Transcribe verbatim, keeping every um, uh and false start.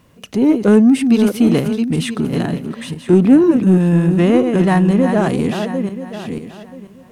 ölmüş birisiyle meşgul. Yani ölüm ve ölenlere dair